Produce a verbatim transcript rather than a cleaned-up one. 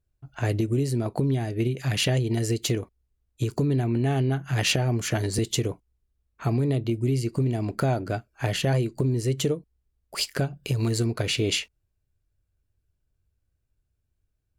aha digurizi makumi abiri aha shaaha ina z'ekiro, ikumi na munaana aha shaaha mushanju z'ekiro, hamwe na digurizi ikumi na mukaaga aha shaaha ikumi z'ekiro kuhika emwe z'omukasheeshe.